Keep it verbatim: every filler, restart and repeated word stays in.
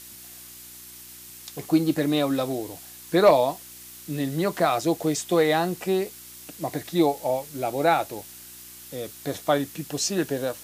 e quindi per me è un lavoro. Però nel mio caso questo è anche, ma perché io ho lavorato eh, per fare il più possibile per